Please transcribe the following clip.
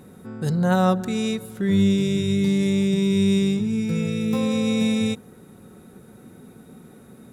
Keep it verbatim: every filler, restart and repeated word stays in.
then I'll be free.